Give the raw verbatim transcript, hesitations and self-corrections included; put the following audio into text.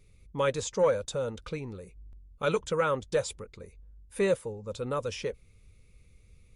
My destroyer turned cleanly. I looked around desperately, fearful that another ship